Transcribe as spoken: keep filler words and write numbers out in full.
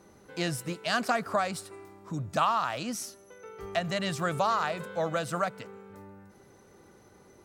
is the Antichrist who dies and then is revived or resurrected.